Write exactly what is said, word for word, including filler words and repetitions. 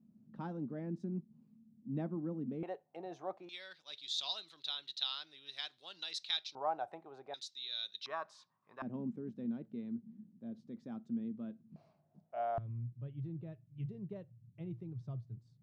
Kylen Granson never really made it in his rookie year. Like, you saw him from time to time. He had one nice catch and run. I think it was against the uh, the Jets in that home Thursday night game. That sticks out to me. But um, but you didn't get you didn't get anything of substance